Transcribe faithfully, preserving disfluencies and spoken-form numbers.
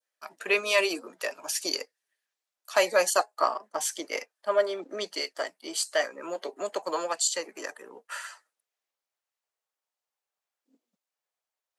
プレミアリーグみたいなのが好きで、海外サッカーが好きで、たまに見てたりしたよね。もっと、もっと子供がちっちゃい時だけど。